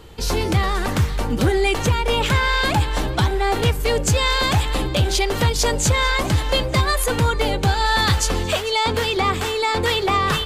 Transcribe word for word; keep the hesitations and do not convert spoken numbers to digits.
भुलले चारे हाय पाना रे फ्यूचर टेंशन फैशन चार बिंदास मोडे बाज हेला गइला हेला गइला